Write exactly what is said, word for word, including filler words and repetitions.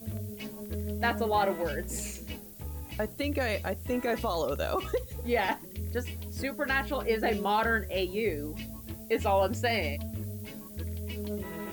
That's a lot of words. I think I I think I follow though. Yeah, just Supernatural is a modern A U, is all I'm saying.